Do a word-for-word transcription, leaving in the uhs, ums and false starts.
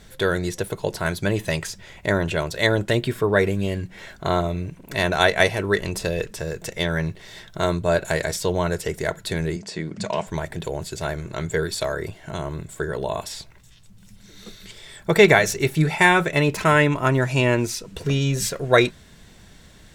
during these difficult times. Many thanks, Aaron Jones. Aaron, thank you for writing in. Um, and I, I had written to to, to Aaron, um, but I, I still wanted to take the opportunity to to offer my condolences. I'm I'm very sorry um, for your loss. Okay, guys, if you have any time on your hands, please write